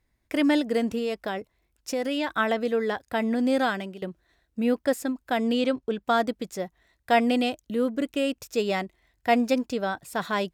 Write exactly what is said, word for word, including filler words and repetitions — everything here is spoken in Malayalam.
ക്രിമൽ ഗ്രന്ഥിയേക്കാൾ ചെറിയ അളവിലുള്ള കണ്ണുനീർ ആണെങ്കിലും മ്യൂക്കസും കണ്ണീരും ഉൽപ്പാദിപ്പിച്ച് കണ്ണിനെ ലൂബ്രിക്കേറ്റ് ചെയ്യാൻ കൺജങ്ക്റ്റിവ സഹായിക്കുന്നു.